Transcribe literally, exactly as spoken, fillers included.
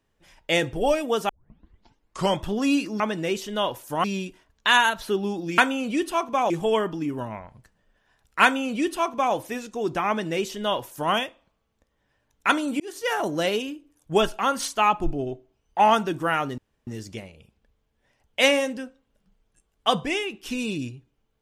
And boy, was I completely domination up front. Absolutely. I mean, you talk about horribly wrong. I mean, you talk about physical domination up front. I mean, U C L A was unstoppable on the ground in this game. And a big key